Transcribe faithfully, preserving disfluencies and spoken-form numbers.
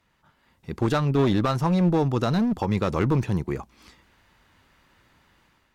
보장도 일반 성인보험보다는 범위가 넓은 편이고요.